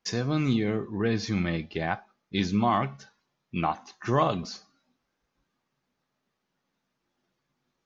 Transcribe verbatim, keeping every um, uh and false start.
Seven-year resume gap is marked "Not drugs".